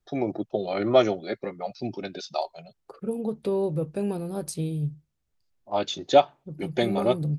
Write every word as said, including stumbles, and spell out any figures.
품은 보통 얼마 정도 해? 그럼 명품 브랜드에서 나오면은? 그런 것도 몇백만 원 하지. 아, 진짜? 몇백만 몇백만 원? 원